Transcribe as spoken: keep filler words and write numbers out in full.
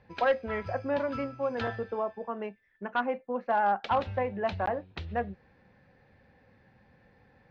partners. At meron din po na natutuwa po kami na kahit po sa outside Lasal, nag